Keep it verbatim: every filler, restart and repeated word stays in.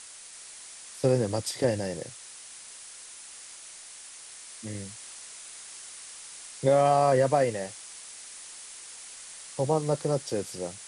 それね、間違いないね。うん。うわ、やばいね。止まんなくなっちゃうやつじゃん。